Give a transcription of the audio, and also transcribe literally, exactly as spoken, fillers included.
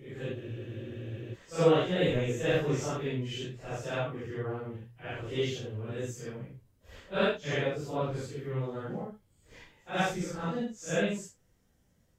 it could. So like anything, it's definitely something you should test out with your own application and what it's doing. But check out this blog post if you want to learn more. Ask piece of content, settings,